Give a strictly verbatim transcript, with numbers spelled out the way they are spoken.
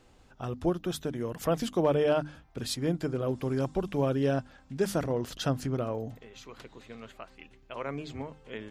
al puerto exterior. Francisco Barea, presidente de la autoridad portuaria de Ferrol-San Cibrao. Eh, su ejecución no es fácil. Ahora mismo el